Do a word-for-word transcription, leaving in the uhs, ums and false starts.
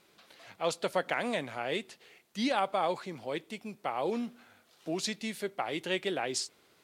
aus der Vergangenheit, die aber auch im heutigen Bauen positive Beiträge leisten.